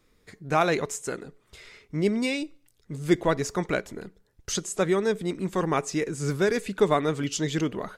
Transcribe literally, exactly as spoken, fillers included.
dalej od sceny. Niemniej wykład jest kompletny. Przedstawione w nim informacje zweryfikowane w licznych źródłach.